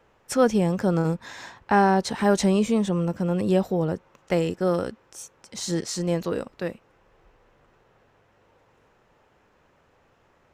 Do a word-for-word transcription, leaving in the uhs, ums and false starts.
侧田可能啊、呃，还有陈奕迅什么的，可能也火了得个十十年左右，对。